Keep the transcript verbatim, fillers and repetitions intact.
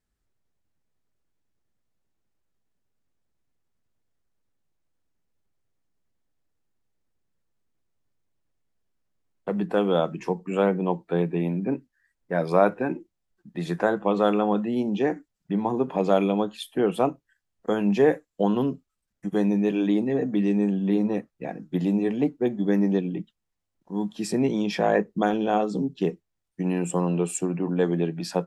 Tabii tabii abi, çok güzel bir noktaya değindin. Ya zaten dijital pazarlama deyince bir malı pazarlamak istiyorsan önce onun güvenilirliğini ve bilinirliğini, yani bilinirlik ve güvenilirlik, bu ikisini inşa etmen lazım ki günün sonunda sürdürülebilir bir